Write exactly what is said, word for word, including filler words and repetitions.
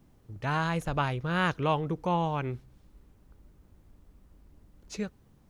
ได้สบายมากลองดูก่อนเชือก